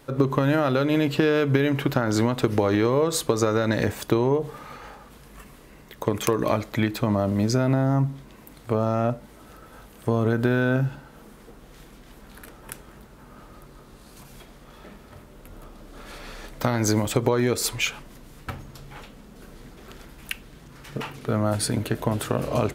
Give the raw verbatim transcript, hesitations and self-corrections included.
بکنیم الان اینه که بریم تو تنظیمات بایوس با زدن اف دو کنترل آلت دیلیت رو من میزنم و وارد تنظیمات بایوس میشم. به محض اینکه کنترل آلت